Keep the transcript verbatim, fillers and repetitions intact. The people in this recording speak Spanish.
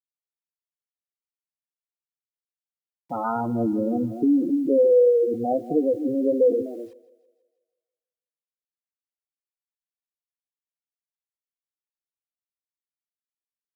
Ah, muy bien. Sí, de maestro de aquí de los...